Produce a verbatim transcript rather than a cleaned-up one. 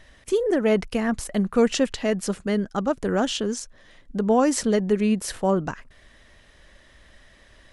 Seeing the red caps and kerchiefed heads of men above the rushes, the boys let the reeds fall back.